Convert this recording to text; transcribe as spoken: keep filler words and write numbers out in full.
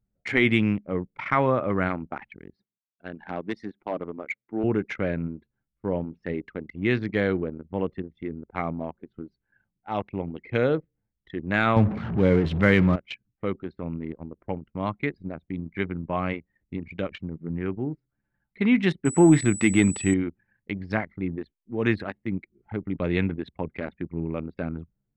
trading a power around batteries, and how this is part of a much broader trend from, say, twenty years ago, when the volatility in the power markets was out along the curve, to now, where it's very much focused on the on the prompt markets, and that's been driven by the introduction of renewables. Can you just, before we sort of dig into exactly this, what is, I think, hopefully by the end of this podcast, people will understand